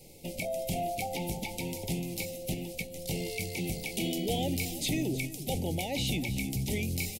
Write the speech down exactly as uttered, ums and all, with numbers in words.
One, two, buckle my shoe. Three,